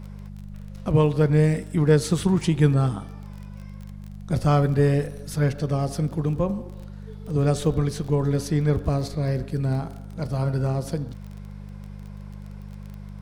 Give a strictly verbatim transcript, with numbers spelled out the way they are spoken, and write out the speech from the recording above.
അതുപോലെ തന്നെ ഇവിടെ ശുശ്രൂഷിക്കുന്ന കർത്താവിൻ്റെ ശ്രേഷ്ഠദാസൻ കുടുംബം, അതുപോലെ അസോബിളിസ് ഗോഡിലെ സീനിയർ പാസ്റ്ററായിരിക്കുന്ന കർത്താവിൻ്റെ ദാസൻ